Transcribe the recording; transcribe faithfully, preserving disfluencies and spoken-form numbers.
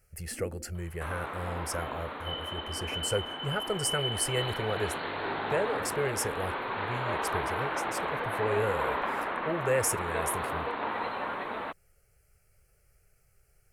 if you struggle to move your hand, arms out, out, out of your position. So you have to understand when you see anything like this, they're not experiencing it like we experience it. It's, it's not like a voyeur. All they're sitting there is thinking,